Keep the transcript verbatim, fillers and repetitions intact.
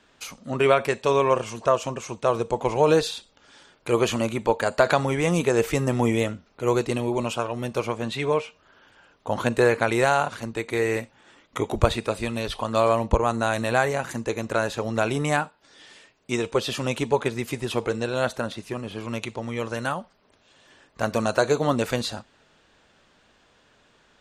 un rival que todos los resultados son resultados de pocos goles. Creo que es un equipo que ataca muy bien y que defiende muy bien. Creo que tiene muy buenos argumentos ofensivos, con gente de calidad, gente que, que ocupa situaciones cuando va el balón por banda en el área, gente que entra de segunda línea. Y después es un equipo que es difícil sorprender en las transiciones. Es un equipo muy ordenado, tanto en ataque como en defensa.